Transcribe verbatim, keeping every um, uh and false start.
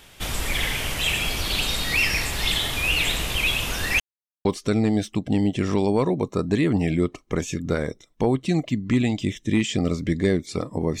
Под стальными ступнями тяжелого робота древний лед проседает. Паутинки беленьких трещин разбегаются во все